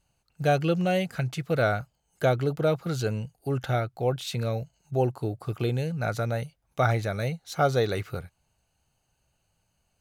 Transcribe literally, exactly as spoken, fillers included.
गाग्लोबनाय खान्थिफोरा गाग्लोबग्राफोरजों उल्था क'र्ट सिङाव बलखौ खोख्लैनो नाजानाय बाहायजानाय साजायलायफोर।